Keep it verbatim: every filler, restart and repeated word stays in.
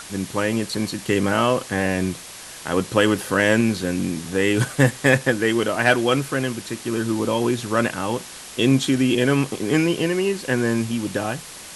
I've been playing it since it came out, and I would play with friends, and they they would. I had one friend in particular who would always run out into the enem- in the enemies, and then he would die.